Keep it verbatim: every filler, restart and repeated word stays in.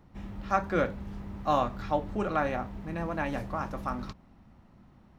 ถ้าเกิดเออเขาพูดอะไรอ่ะไม่แน่ว่านายใหญ่ก็อาจจะฟังเขา